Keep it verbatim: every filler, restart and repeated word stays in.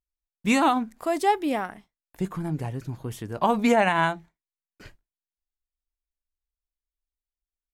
بیام. کجا بیای؟ فکر کنم دلتون خوش شده. آب بیارم؟